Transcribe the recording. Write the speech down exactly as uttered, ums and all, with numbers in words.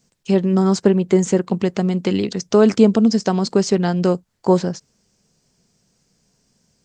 que no nos permiten ser completamente libres. Todo el tiempo nos estamos cuestionando cosas.